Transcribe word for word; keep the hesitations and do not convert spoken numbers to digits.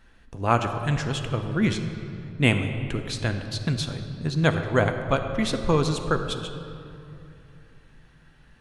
The logical interest of reason, namely to extend its insight, is never direct, but presupposes purposes.